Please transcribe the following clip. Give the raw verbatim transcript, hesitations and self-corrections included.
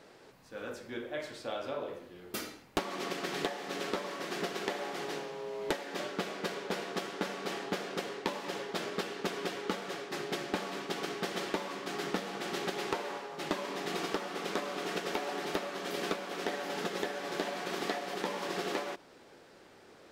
So that's a good exercise I like to do.